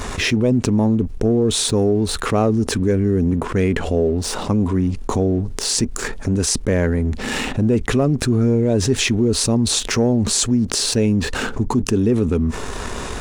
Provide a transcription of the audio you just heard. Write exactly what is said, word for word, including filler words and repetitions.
She went among the poor souls crowded together in the great halls, hungry, cold, sick, and despairing, and they clung to her as if she were some strong, sweet saint who could deliver them.